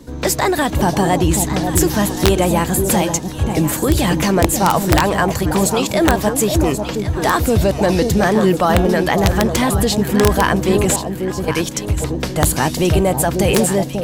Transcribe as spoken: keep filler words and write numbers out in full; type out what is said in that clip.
ist ein Radfahrparadies zu fast jeder Jahreszeit. Im Frühjahr kann man zwar auf Langarmtrikots nicht immer verzichten, dafür wird man mit Mandelbäumen und einer fantastischen Flora am Wegesrand befriedigt. Das Radwegenetz auf der Insel